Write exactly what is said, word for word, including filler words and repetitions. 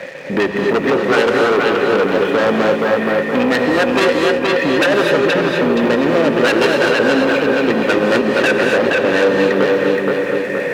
de tus propios barrios, de las ramas. Imagínate si ya los hablamos en la misma naturaleza, la misma naturaleza,